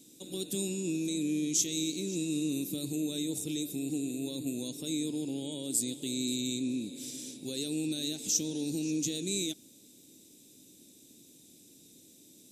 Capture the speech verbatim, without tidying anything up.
من شيء فهو يخلفه وهو خير الرازقين ويوم يحشرهم جميعا